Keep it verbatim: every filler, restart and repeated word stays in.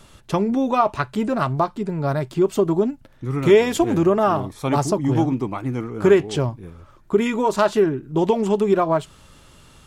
정부가 바뀌든 안 바뀌든 간에 기업 소득은 계속 예. 늘어나 왔었고요. 유보금도 많이 늘어나고. 그랬죠. 예. 그리고 사실 노동소득이라고 할 수